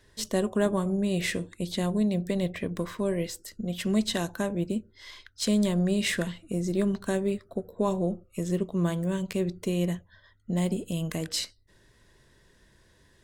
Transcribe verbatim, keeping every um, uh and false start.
Ekitarikurabwamu maisho ekya Bwine Impenetrable Forest ni kimwe kyakabiri ky'enyamaishwa eziri omu kabi k'okuhwaho ezirikumanywa nk'ebiteera nari engagi.